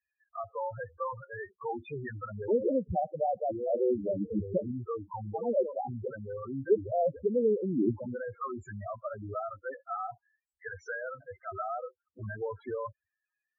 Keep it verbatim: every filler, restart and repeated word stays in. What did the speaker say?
Ah, go ahead, go ahead. Coaching y emprendedor. We're going to talk about that other one. Emprendido y emprendedor. Tiene un congreso diseñado para ayudarte a crecer, escalar un negocio